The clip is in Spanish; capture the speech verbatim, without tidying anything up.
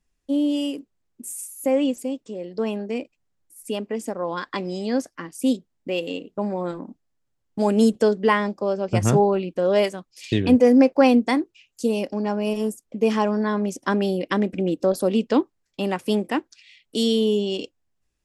Y se dice que el duende siempre se roba a niños así, de como monitos blancos, Ajá, azul y todo eso. sí, ve. Entonces me cuentan que una vez dejaron a, mis, a, mi, a mi primito solito en la finca y